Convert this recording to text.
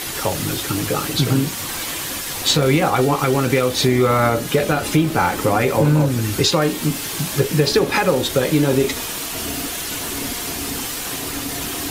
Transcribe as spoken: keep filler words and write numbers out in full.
Colton, those kind of guys, mm-hmm. right? So yeah, I want I want to be able to uh, get that feedback, right? Of, mm. of, it's like they're still pedals, but you know the